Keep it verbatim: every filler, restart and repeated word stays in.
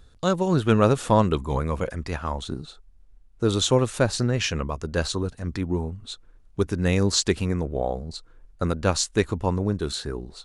I've always been rather fond of going over empty houses. There's a sort of fascination about the desolate, empty rooms, with the nails sticking in the walls and the dust thick upon the window sills.